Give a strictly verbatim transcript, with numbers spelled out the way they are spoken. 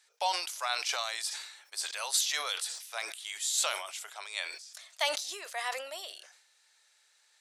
Bond franchise. Miss Adele Stewart, thank you so much for coming in. Thank you for having me.